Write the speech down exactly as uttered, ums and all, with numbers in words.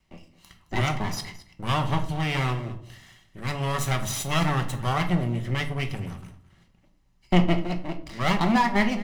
Well, well, hopefully um, your in-laws have a sled or a toboggan and you can make a weekend of it. Well, I'm not ready